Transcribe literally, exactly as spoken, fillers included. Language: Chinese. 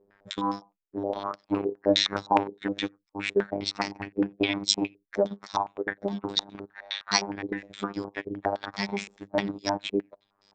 说我有的时候就是不是很擅长跟别人去沟通或者沟通什么，还有呢就是说有的领导他的习惯里要去